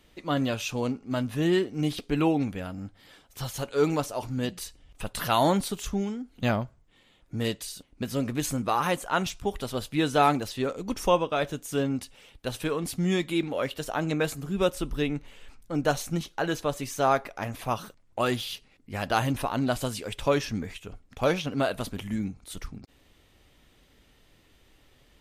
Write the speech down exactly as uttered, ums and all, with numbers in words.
sieht man ja schon, man will nicht belogen werden. Das hat irgendwas auch mit Vertrauen zu tun. Ja. Mit, mit so einem gewissen Wahrheitsanspruch, das, was wir sagen, dass wir gut vorbereitet sind, dass wir uns Mühe geben, euch das angemessen rüberzubringen und dass nicht alles, was ich sage, einfach euch ja dahin veranlasst, dass ich euch täuschen möchte. Täuschen hat immer etwas mit Lügen zu tun.